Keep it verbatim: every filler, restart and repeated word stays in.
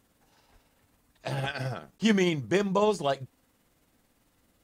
You mean bimbos like